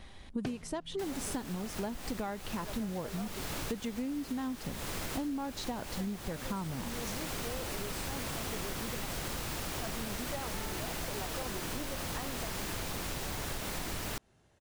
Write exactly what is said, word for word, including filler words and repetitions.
With the exception of the sentinels left to guard Captain Wharton, the dragoons mounted and marched out to meet their comrades.